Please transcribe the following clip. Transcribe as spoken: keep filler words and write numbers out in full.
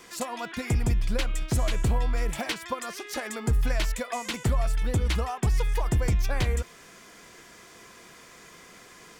Som at dele mit glem. Så er det på med et halsbånd, og så tal med min flaske om det godt spritet op, og så fuck hvad I taler.